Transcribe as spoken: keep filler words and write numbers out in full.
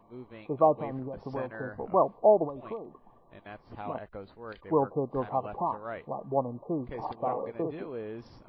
moving so by the time you get to World Tier four, well, all the way point. through. And that's how like, echoes work. They World Tier does have a cap, right. like one and two. Okay, so what I'm going to do is